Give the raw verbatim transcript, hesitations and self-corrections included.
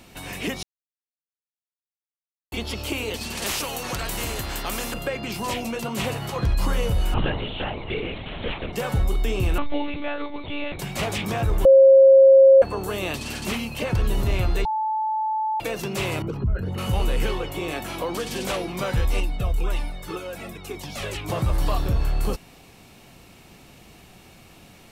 Hit Get your kids and show them what I did. I'm in the baby's room and I'm headed for the crib. I'm at this shot big. It's the devil within. I'm only matter again. Heavy matter with never ran. Me, Kevin, and them. They as in them. On the hill again. Original murder ink, don't blink. Blood in the kitchen sink, motherfucker. Put